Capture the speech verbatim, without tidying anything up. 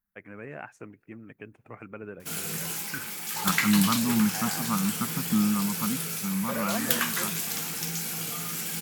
الأجنبية أحسن بكتير من إنك أنت تروح البلد الأجنبية أصلا. عشان برضه مش نفس مش نفس المصاريف من بره يعني.